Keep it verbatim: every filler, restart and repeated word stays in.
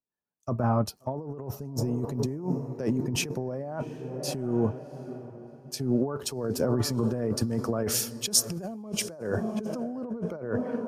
about all the little things that you can do, that you can chip away at to to work towards every single day to make life just that much better, just a little bit better.